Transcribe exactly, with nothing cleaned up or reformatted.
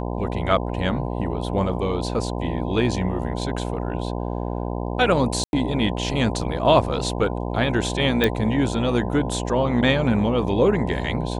Looking up at him, he was one of those husky, lazy-moving six-footers. "I don't see any chance in the office, but I understand they can use another good, strong man in one of the loading gangs."